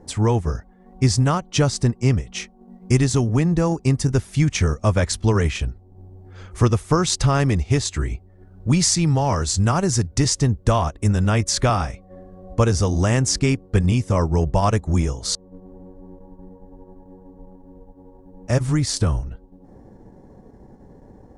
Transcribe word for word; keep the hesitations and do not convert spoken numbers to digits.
rover is not just an image, it is a window into the future of exploration. For the first time in history, we see Mars not as a distant dot in the night sky, but as a landscape beneath our robotic wheels. Every stone,